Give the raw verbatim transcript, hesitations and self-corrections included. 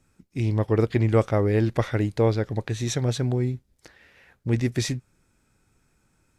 Y me acuerdo que ni lo acabé el pajarito, o sea, como que sí se me hace muy, muy difícil.